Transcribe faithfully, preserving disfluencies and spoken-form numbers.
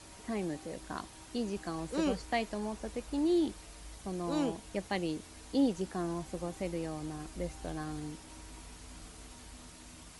タイムというかいい時間を過ごしたいと思った時に、うん、その、うん、やっぱりいい時間を過ごせるようなレストラン